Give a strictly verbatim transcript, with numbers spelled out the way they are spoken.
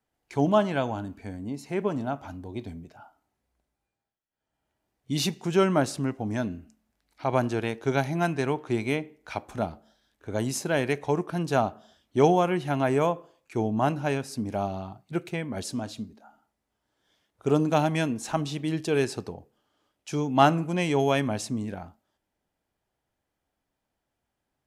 교만이라고 하는 표현이 세 번이나 반복이 됩니다. 이십구 절 말씀을 보면 하반절에 그가 행한 대로 그에게 갚으라. 그가 이스라엘의 거룩한 자 여호와를 향하여 교만하였음이라. 이렇게 말씀하십니다. 그런가 하면 삼십일 절에서도 주 만군의 여호와의 말씀이니라.